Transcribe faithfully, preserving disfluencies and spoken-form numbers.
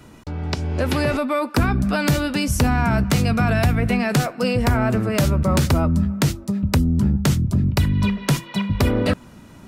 If we ever broke up, I'll never be sad. Think about everything I thought we had if we ever broke up.